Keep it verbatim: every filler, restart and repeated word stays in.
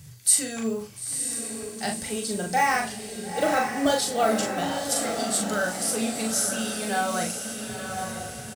to a page in the back, it'll have much larger maps for each book, so you can see, you know, like